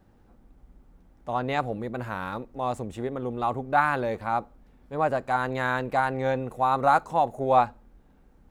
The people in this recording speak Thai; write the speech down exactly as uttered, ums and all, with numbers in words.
ตอนนี้ผมมีปัญหามรสุมชีวิตมันรุมเร้าทุกด้านเลยครับไม่ว่าจะการงานการเงินความรักครอบครัว